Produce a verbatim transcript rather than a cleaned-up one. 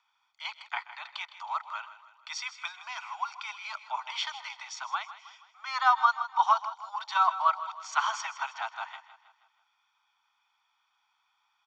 एक एक्टर के तौर पर किसी फिल्म में रोल के लिए ऑडिशन देते समय मेरा मन बहुत ऊर्जा और उत्साह से भर जाता है।